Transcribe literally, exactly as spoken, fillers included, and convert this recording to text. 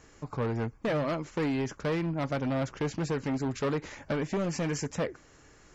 I'll call it a, yeah, alright, three years clean, I've had a nice Christmas, everything's all jolly. Um, if you want to send us a text